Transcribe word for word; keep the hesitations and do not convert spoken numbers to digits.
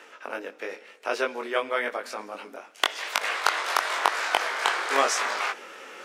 하나님 앞에 다시 한번 우리 영광의 박수 한번 합니다. 고맙습니다.